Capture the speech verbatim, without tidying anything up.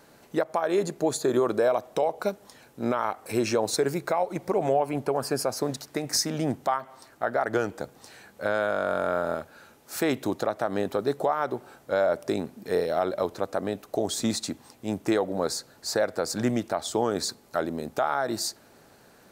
e a parede posterior dela toca na região cervical e promove, então, a sensação de que tem que se limpar a garganta. Uh, feito o tratamento adequado, uh, tem, é, a, o tratamento consiste em ter algumas certas limitações alimentares,